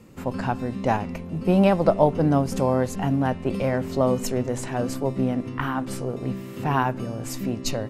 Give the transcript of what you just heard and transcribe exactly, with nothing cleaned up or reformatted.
Full covered deck. Being able to open those doors and let the air flow through this house will be an absolutely fabulous feature.